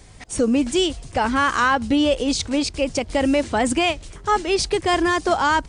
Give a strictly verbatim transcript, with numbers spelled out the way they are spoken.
सुमित जी, कहाँ आप भी ये इश्क विश्क के चक्कर में फंस गए? अब इश्क करना तो आप